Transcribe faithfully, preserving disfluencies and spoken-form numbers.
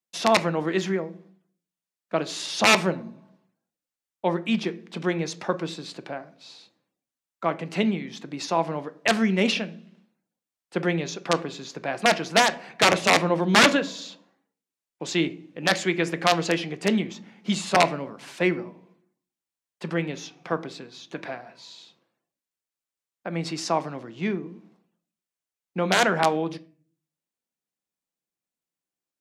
sovereign over Israel. God is sovereign over Egypt to bring his purposes to pass. God continues to be sovereign over every nation to bring his purposes to pass. Not just that, God is sovereign over Moses. We'll see next week as the conversation continues. He's sovereign over Pharaoh to bring his purposes to pass. That means he's sovereign over you. No matter how old you